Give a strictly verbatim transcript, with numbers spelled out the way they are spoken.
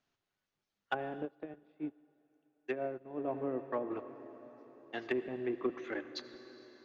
I understand she they are no longer a problem, and they can be good friends.